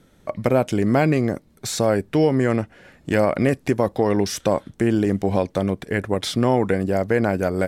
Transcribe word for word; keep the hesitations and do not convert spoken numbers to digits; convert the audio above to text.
Bradley Manning sai tuomion ja nettivakoilusta pilliin puhaltanut Edward Snowden jää Venäjälle.